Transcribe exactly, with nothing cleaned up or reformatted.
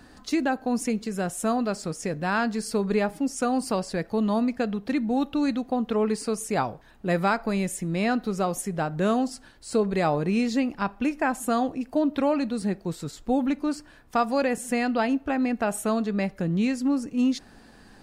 da conscientização da sociedade sobre a função socioeconômica do tributo e do controle social, levar conhecimentos aos cidadãos sobre a origem, aplicação e controle dos recursos públicos, favorecendo a implementação de mecanismos e